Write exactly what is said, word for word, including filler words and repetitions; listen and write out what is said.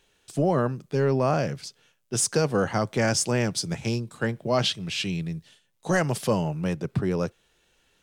transform their lives. Discover how gas lamps and the hand crank washing machine and gramophone made the pre-electric